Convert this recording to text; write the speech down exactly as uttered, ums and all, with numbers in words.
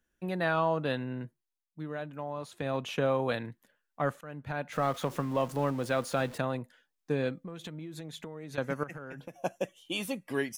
hanging out, and we were at an All Else Failed show, and our friend Pat Troxel from Lovelorn was outside telling the most amusing stories I've ever heard. He's a great